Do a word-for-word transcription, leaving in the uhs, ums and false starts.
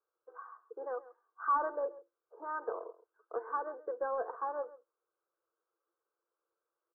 you know, how to make candles, or how to develop, how to